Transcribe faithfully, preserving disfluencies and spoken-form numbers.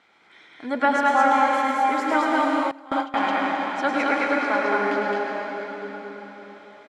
And the best part is, there's no no contract, so get rid of the clever.